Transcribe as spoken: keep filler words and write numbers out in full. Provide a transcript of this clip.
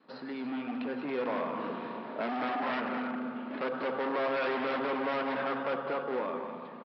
تسليما كثيرا. أما بعد، فاتقوا الله عباد الله حق التقوى،